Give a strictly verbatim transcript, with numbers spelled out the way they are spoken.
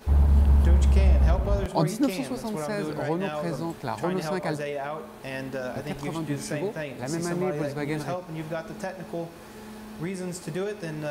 En mille neuf cent soixante-seize, Renault présente la Renault cinq Alpine de quatre-vingt-douze chevaux. La même année, Volkswagen